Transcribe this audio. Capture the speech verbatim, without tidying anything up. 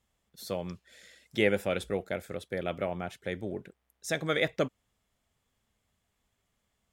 som G W förespråkar för att spela bra matchplaybord. Sen kommer vi etablera